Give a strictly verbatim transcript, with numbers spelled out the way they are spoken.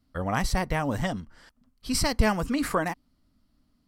or when I sat down with him, he sat down with me for an hour.